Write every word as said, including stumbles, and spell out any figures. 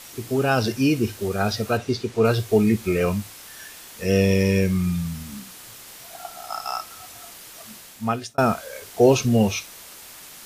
και κουράζει, ήδη έχει κουράσει, απλά αρχίζει και κουράζει πολύ πλέον. Ε, μάλιστα κόσμος